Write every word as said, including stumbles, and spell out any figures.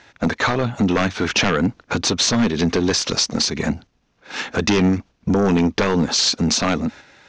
and the colour and life of Charon had subsided into listlessness again, a dim, morning dullness and silence.